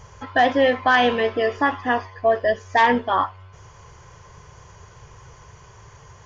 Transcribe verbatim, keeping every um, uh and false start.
virtual environment is sometimes called a sandbox.